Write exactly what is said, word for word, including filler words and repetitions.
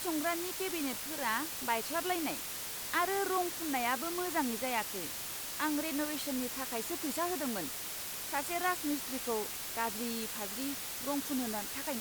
संग्रानि केबिनेटफोरा बायख्लाबलायनाय आरो रं फुन्नायाबो मोजाङै जायाखै। आं रेन'वेशननि थाखायसो फैसा होदोंमोन, सासे राजमिस्त्रीखौ गाज्रि फाज्रि रं फुनहोनो थाखाय।